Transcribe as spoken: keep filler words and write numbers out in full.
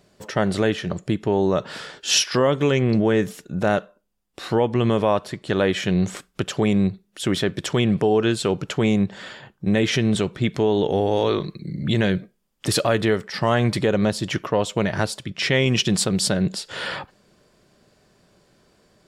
translation, of people uh, struggling with that problem of articulation f- between, so we say between borders or between nations or people, or, you know, this idea of trying to get a message across when it has to be changed in some sense.